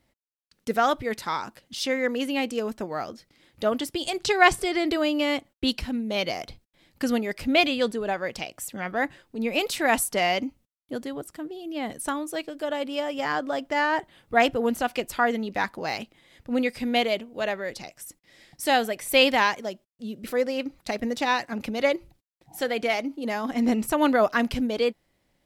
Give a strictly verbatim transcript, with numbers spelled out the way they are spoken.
Develop your talk. Share your amazing idea with the world. Don't just be interested in doing it. Be committed. Because when you're committed, you'll do whatever it takes. Remember, when you're interested, you'll do what's convenient. It sounds like a good idea. Yeah, I'd like that. Right? But when stuff gets hard, then you back away. But when you're committed, whatever it takes. So I was like, say that. Like, you, before you leave, type in the chat, I'm committed. So they did, you know. And then someone wrote, I'm committed